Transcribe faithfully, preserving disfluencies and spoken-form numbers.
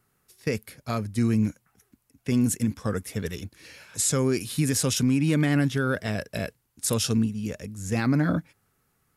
thick of doing things in productivity. So he's a social media manager at, at Social Media Examiner.